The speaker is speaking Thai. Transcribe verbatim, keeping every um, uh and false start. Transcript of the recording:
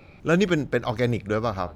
แล้วนี่เป็นเป็นออร์แกนิกด้วยป่ะครับ